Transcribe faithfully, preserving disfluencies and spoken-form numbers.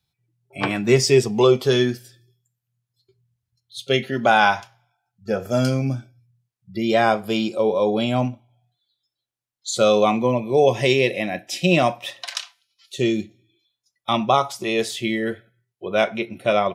And this is a Bluetooth speaker by Divoom, D I V O O M. So I'm going to go ahead and attempt to unbox this here without getting cut out.